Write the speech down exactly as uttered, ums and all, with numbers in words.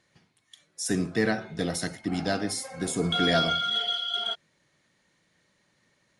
Se entera de las actividades de su empleado.